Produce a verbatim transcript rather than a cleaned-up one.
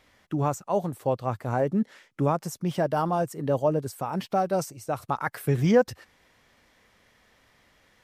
Du hast auch einen Vortrag gehalten. Du hattest mich ja damals in der Rolle des Veranstalters, ich sag mal, akquiriert.